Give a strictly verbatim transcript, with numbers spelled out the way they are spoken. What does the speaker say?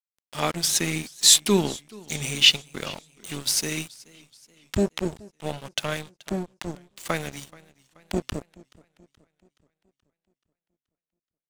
how to say stool in Haitian Creole. You say poo poo one more time, poo poo. Finally, poo poo.